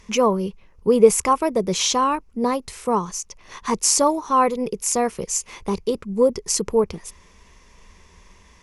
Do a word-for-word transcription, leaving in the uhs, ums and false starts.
Joey, we discovered that the sharp night frost had so hardened its surface that it would support us.